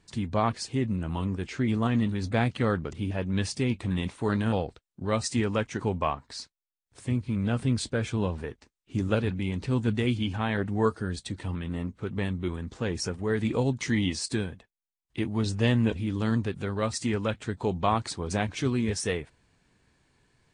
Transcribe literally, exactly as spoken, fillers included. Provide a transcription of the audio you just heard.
box hidden among the tree line in his backyard, but he had mistaken it for an old, rusty electrical box. Thinking nothing special of it, he let it be until the day he hired workers to come in and put bamboo in place of where the old trees stood. It was then that he learned that the rusty electrical box was actually a safe.